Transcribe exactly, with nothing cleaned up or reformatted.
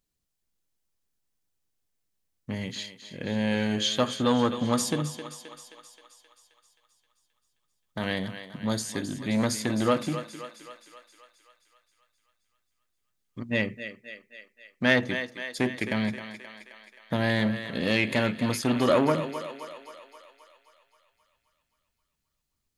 ماشي. آه، الشخص دوت ممثل. تمام. ممثل بيمثل دلوقتي. مات. ماتت ست كمان. تمام. آه، كانت ممثلة دور أول.